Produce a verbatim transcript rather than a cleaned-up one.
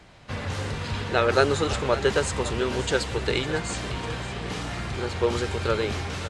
La verdad nosotros como atletas consumimos muchas proteínas, las podemos encontrar en